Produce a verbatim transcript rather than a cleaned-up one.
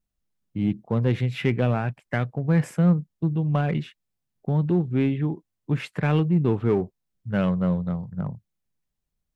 E quando a gente chega lá, que tá conversando, tudo mais, quando eu vejo o estralo de novo, eu, não, não, não, não.